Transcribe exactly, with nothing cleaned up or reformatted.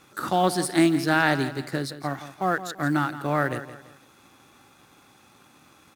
causes anxiety because our hearts are not guarded.